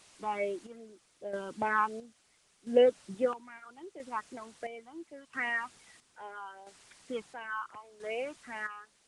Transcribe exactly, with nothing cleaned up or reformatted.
đây ban lực vô màu nắng từ hạt nông pe nắng cứ tha phía xa ông lễ tha